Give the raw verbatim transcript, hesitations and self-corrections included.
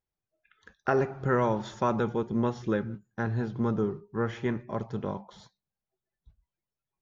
Alek Perov's father was a Muslim and his mother Russian Orthodox.